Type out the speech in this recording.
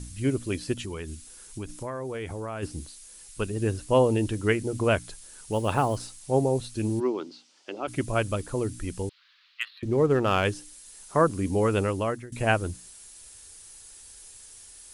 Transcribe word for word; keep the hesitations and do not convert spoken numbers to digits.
beautifully situated, with faraway horizons, but it has fallen into great neglect, while the house, almost in ruins and occupied by colored people, is to northern eyes hardly more than a larger cabin.